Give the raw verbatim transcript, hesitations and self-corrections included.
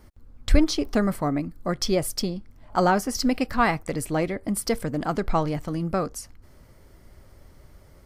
Twin sheet thermoforming, or T S T, allows us to make a kayak that is lighter and stiffer than other polyethylene boats.